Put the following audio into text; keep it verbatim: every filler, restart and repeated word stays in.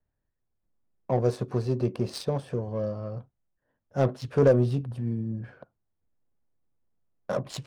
On va se poser des questions sur, heu, un petit peu la musique du un petit